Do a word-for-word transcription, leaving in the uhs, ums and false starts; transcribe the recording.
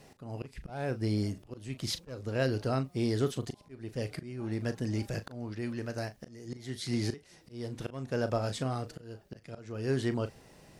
qu'on récupère des produits qui se perdraient à l'automne et les autres sont équipés pour les faire cuire ou les mettre, les faire congeler ou les mettre à, les, les utiliser. Et il y a une très bonne collaboration entre la Carotte Joyeuse et moi.